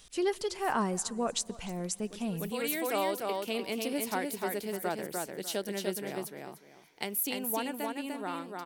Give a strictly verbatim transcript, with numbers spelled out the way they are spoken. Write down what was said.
She lifted her eyes to watch the pair as they came. When he was forty years old, it came into his heart to visit his brothers, the children of Israel, and seeing one of them being wrong,